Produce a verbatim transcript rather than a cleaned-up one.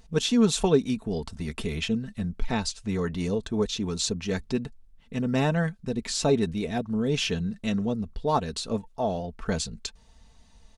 But she was fully equal to the occasion, and passed the ordeal to which she was subjected in a manner that excited the admiration and won the plaudits of all present.